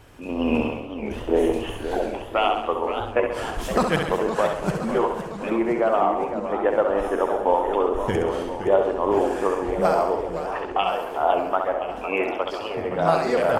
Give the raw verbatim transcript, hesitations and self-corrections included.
Mm, sei stato, io li regalavo immediatamente dopo poco, mi piace, non lo uso, li regalavo ai magazzinieri, facevo i regali.